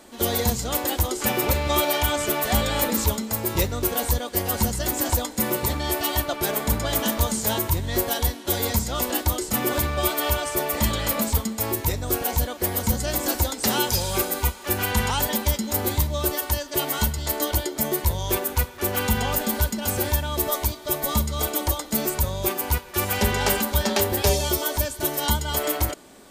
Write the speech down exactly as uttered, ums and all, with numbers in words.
Hoy es otra cosa, muy poderosa televisión. Tiene un trasero que causa sensación. No tiene talento pero muy buena cosa. Tiene talento y es otra cosa, muy poderosa televisión. Tiene un trasero que causa sensación. Sabor al ejecutivo de antes gramático lo embrujó. Moviendo el trasero poquito a poco lo conquistó. Casi fue la entrega más destacada de